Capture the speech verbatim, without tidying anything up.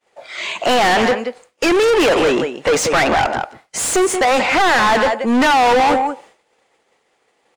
And immediately they sprang up, since they had no